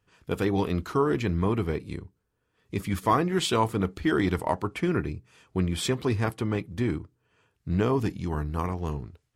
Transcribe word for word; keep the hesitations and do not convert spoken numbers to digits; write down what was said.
that they will encourage and motivate you. If you find yourself in a period of opportunity when you simply have to make do, know that you are not alone.